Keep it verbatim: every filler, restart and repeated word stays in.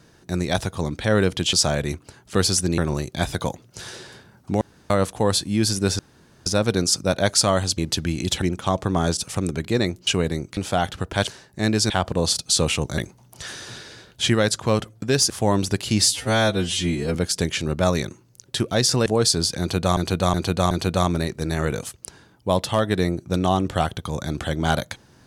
and the ethical imperative to society versus the internally ethical. Morningstar, of course, uses this as evidence that X R has need to be eternally compromised from the beginning, perpetuating, in fact, perpetual and is a capitalist social ending. She writes, quote, "This forms the key strategy of Extinction Rebellion, to isolate voices and to, dom- and to, dom- and to, dom- and to dominate the narrative, while targeting the non-practical and pragmatic.